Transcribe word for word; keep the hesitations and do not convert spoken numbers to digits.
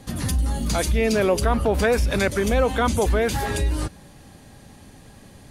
aquí en el Ocampo Fest, en el primer Ocampo Fest.